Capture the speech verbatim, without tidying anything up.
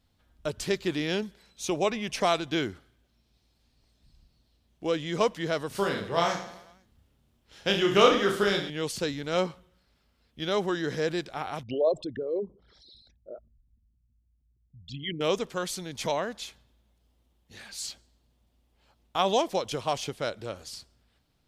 a ticket in. So what do you try to do? Well, you hope you have a friend, right? And you'll go to your friend and you'll say, you know, you know where you're headed? I, I'd love to go. Uh, do you know the person in charge? Yes. I love what Jehoshaphat does.